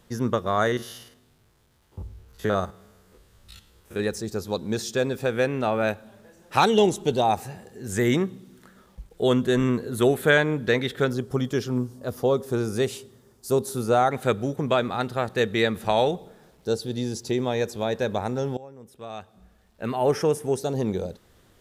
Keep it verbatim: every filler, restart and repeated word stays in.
diesem Bereich, tja, ich will jetzt nicht das Wort Missstände verwenden, aber Handlungsbedarf sehen. Und insofern, denke ich, können Sie politischen Erfolg für sich sozusagen verbuchen beim Antrag der B M V, dass wir dieses Thema jetzt weiter behandeln wollen, und zwar im Ausschuss, wo es dann hingehört.